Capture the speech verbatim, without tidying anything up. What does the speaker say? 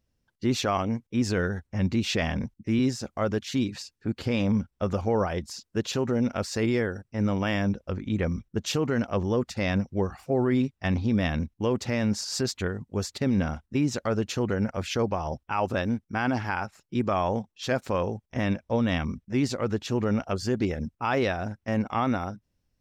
Dishon, Ezer, and Dishan. These are the chiefs who came of the Horites, the children of Seir in the land of Edom. The children of Lotan were Hori and Heman. Lotan's sister was Timnah. These are the children of Shobal, Alvan, Manahath, Ebal, Shepho, and Onam. These are the children of Zibeon, Aya, and Anna.